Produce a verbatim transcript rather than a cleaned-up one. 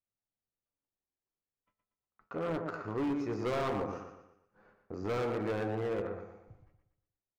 Как выйти замуж за миллионера?